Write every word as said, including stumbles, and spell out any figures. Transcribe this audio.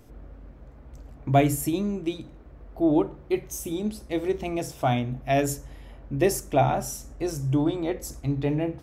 By seeing the code, it seems everything is fine, as this class is doing its intended